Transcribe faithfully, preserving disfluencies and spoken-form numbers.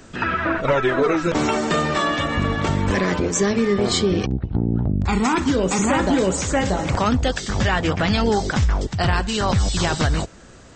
Radio Goražde. Radio Zavidovići. Radio sedam. Kontakt Radio Banja Luka. Radio Jablani.